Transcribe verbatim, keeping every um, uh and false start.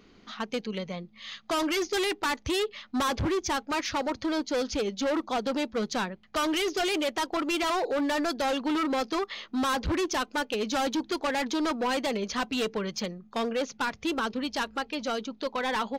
হাতে তুলে দেন। কংগ্রেস দলের প্রার্থী মাধুরী চাকমার সমর্থনে চলছে জোর কদমে প্রচার। কংগ্রেস দলের নেতাকর্মীরাও অন্যান্য দলগুলোর মতো মাধুরী চাকমাকে জয়যুক্ত করার জন্য ময়দানে ঝাঁপিয়ে পড়েছেন। কংগ্রেস প্রার্থী মাধুরী চাকমাকে জয়যুক্ত করার আহ্বান